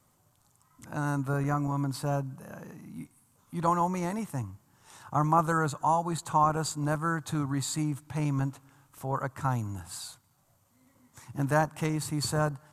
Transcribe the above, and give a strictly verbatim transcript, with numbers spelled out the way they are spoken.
And the young woman said, you don't owe me anything. Our mother has always taught us never to receive payment for a kindness. In that case, he said,